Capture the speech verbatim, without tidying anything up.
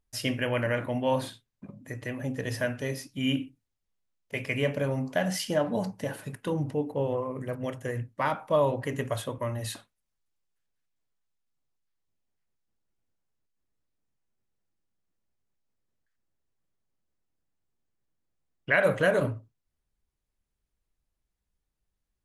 Siempre bueno hablar con vos de temas interesantes y te quería preguntar si a vos te afectó un poco la muerte del Papa o qué te pasó con eso. Claro, claro.